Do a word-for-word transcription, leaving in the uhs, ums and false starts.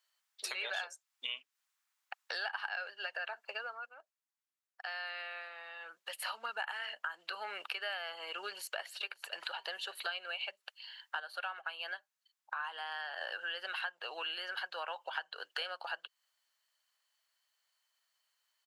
ليه بقى؟ لا هقول لك، انا رحت كذا مره آه بس هما بقى عندهم كده رولز بقى ستريكت، انتوا هتمشوا في لاين واحد على سرعه معينه، على لازم حد ولازم حد وراك وحد قدامك وحد